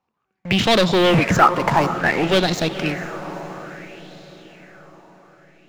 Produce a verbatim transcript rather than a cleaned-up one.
Before the whole world wakes up, that kind, like overnight cycling.